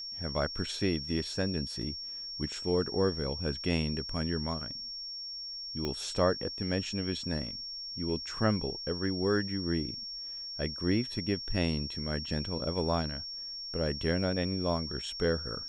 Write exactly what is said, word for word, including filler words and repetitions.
have I perceived the ascendancy which Lord Orville has gained upon your mind. You will start at the mention of his name. You will tremble every word you read. I grieve to give pain to my gentle Evelina, but I dare not any longer spare her.